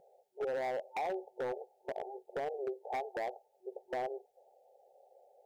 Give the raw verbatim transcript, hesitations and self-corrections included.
There are also some friendly conduct with some